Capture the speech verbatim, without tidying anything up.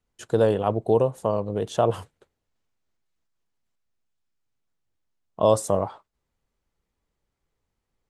مش كده يلعبوا كورة، فما بقتش ألعب. اه الصراحة.